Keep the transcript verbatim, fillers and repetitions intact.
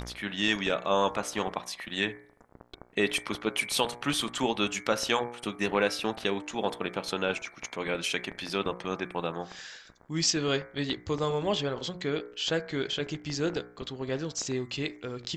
particulier où il y a un patient en particulier. Et tu te poses pas, tu te centres plus autour de, du patient plutôt que des relations qu'il y a autour entre les personnages. Du coup, tu peux regarder chaque épisode un peu indépendamment. Oui, c'est vrai. Mais pendant un moment, j'avais l'impression que chaque, chaque épisode, quand on regardait, on se disait, ok, euh, qui